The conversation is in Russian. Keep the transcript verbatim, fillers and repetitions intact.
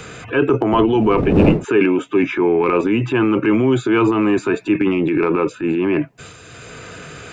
Это помогло бы определить цели устойчивого развития, напрямую связанные со степенью деградации земель.